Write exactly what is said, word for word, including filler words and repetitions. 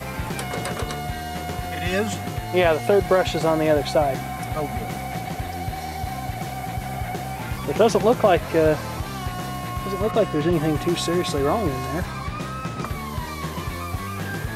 It is? Yeah, the third brush is on the other side. Oh, good. It doesn't look like uh, doesn't look like there's anything too seriously wrong in there.